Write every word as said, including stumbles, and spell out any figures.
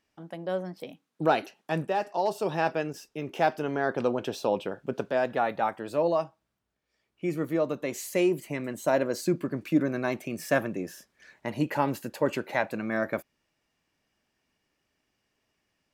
something, doesn't she? Right. And that also happens in Captain America the Winter Soldier with the bad guy, Doctor Zola. He's revealed that they saved him inside of a supercomputer in the nineteen seventies. And he comes to torture Captain America.